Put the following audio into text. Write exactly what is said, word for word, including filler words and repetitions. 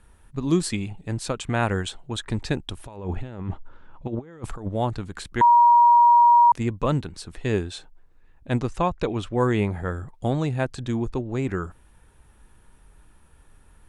But Lucy, in such matters, was content to follow him, aware of her want of experience, the abundance of his, and the thought that was worrying her only had to do with a waiter.